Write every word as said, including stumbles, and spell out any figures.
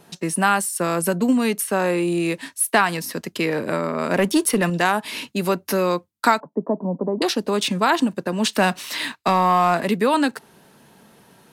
из нас задумается и станет все-таки родителем, да, и вот как ты к этому подойдешь, это очень важно, потому что ребенок